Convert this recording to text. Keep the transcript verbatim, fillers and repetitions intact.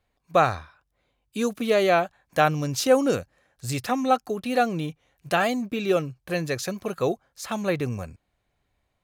बा! U P आइआ दान मोनसेयावनो जिथाम लाख कौटि रांनि दाइन बिलियन ट्रेन्जेक्सनफोरखौ सामलायदोंमोन।